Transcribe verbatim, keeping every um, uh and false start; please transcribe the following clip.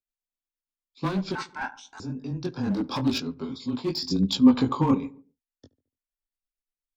Flying Fish Press is an independent publisher of books located in Tumacacori.